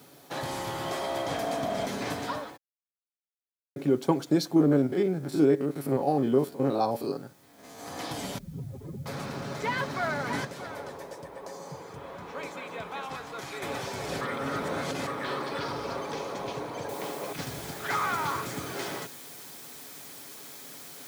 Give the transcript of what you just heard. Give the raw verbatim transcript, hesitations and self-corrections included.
Kilo tung sneskutter mellem benene betyder ikke, at du kan få noget ordentlig luft under larvefødderne.